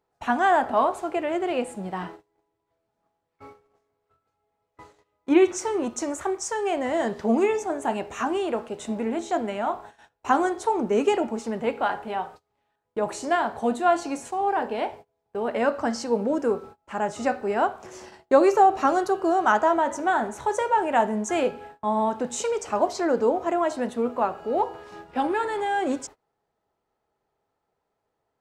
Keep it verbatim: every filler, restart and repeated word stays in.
방 하나 더 소개를 해드리겠습니다. 일 층, 이 층, 삼 층에는 동일선상에 방이 이렇게 준비를 해주셨네요. 방은 총 네 개로 보시면 될 것 같아요. 역시나 거주하시기 수월하게 또 에어컨 시공 모두 달아주셨고요. 여기서 방은 조금 아담하지만 서재방이라든지 어, 또 취미 작업실로도 활용하시면 좋을 것 같고, 벽면에는 이